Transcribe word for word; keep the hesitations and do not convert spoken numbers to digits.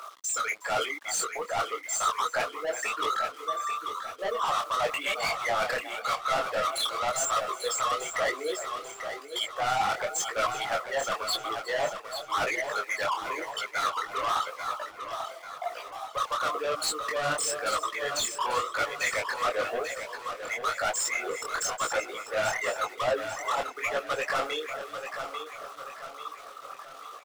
seringkali disebut kali disamakan dengan tidur, dan apalagi yang akan diungkapkan dalam surat satu Tesalonika ini. Kita akan segera melihatnya, namun sebelumnya mari terlebih dahulu kita berdoa. Bapa kami dalam surga, segala puji dan syukur kami naikkan kepadamu. Terima kasih untuk kesempatan indah yang kembali Tuhan berikan pada kami.